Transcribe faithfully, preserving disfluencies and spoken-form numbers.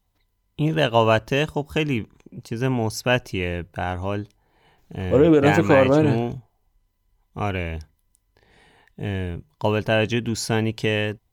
این رقابته خب خیلی چیز مثبتیه به هر حال. آره به نفع کاربره. آره قابل توجه دوستانی که